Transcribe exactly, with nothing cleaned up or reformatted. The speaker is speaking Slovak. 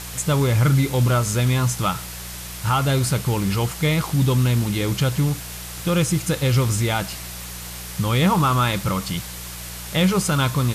Predstavuje hrdý obraz zemianstva. Hádajú sa kvôli Žofke, chudobnému dievčaťu, ktoré si chce Ežo vziať. No jeho mama je proti. Ežo sa nakoniec